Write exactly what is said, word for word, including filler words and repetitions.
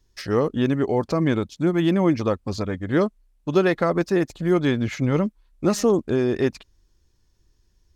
yeni bir ortam yaratılıyor ve yeni oyuncular pazara giriyor. Bu da rekabeti etkiliyor diye düşünüyorum. Nasıl e, etkiliyor?